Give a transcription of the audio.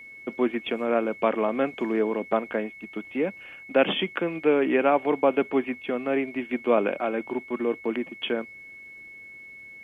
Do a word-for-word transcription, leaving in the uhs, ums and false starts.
poziționări ale Parlamentului European ca instituție, dar și când era vorba de poziționări individuale ale grupurilor politice